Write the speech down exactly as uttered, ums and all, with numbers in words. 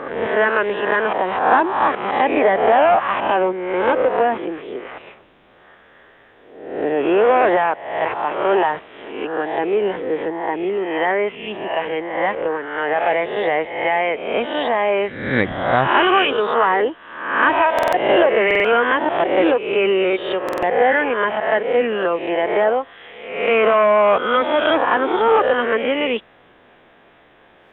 Drama Mexicanos al Spam está pirateado hasta donde no te puedas imaginar. Pero Diego ya traspasó las cincuenta mil, las sesenta mil unidades físicas vendidas, que bueno, no, ya para eso ya es, ya es, eso ya es algo inusual. Más aparte de lo que vendió, más aparte de lo que le chocolataron y más aparte de lo pirateado. Pero nosotros, a nosotros lo que nos mantiene